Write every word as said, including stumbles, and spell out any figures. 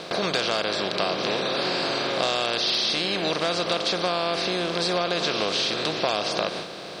Cum deja rezultatul și urmează doar ce va fi în ziua alegerilor și după asta